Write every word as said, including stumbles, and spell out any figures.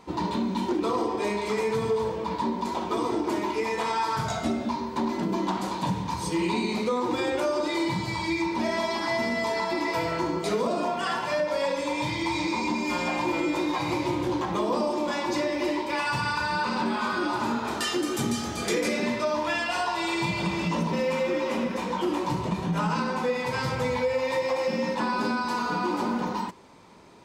No te quiero, no me quieras, si no me lo dices, yo nada te pedí. No me eches en cara, que no me lo dices, dame a mi